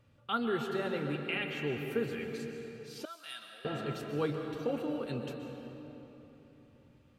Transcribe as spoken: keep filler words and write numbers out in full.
Understanding the actual physics, some animals exploit total and